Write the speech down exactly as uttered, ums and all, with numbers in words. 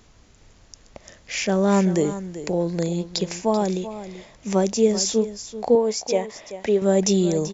шаланды полные кефали в одессу костя приводил